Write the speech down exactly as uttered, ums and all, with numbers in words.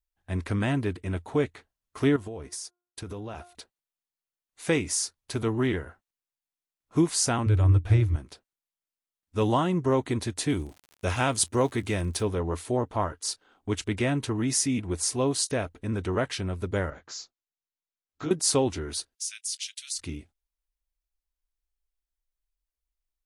and commanded in a quick, clear voice, "To the left. Face, to the rear." Hoofs sounded on the pavement. The line broke into two, the halves broke again till there were four parts, which began to recede with slow step in the direction of the barracks. "Good soldiers," said Skshetuski.